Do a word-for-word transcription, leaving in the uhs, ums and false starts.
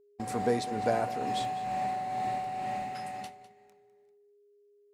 for basement bathrooms.